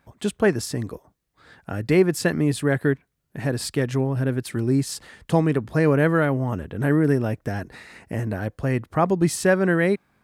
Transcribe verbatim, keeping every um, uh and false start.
Just play the single. Uh, David sent me his record. It had a schedule ahead of its release, told me to play whatever I wanted, and I really liked that. And I played probably seven or eight.